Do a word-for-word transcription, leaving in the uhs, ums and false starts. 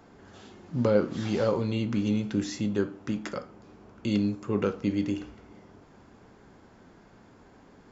but we are only beginning to see the pickup in productivity